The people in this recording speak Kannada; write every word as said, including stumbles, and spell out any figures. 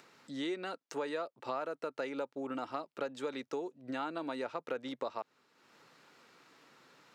ಯೇನ ತ್ವಯ ಭಾರತತೈಲಪೂರ್ಣಃ ಪ್ರಜ್ವಲಿತೋ ಜ್ಞಾನಮಯಃ ಪ್ರದೀಪಃ.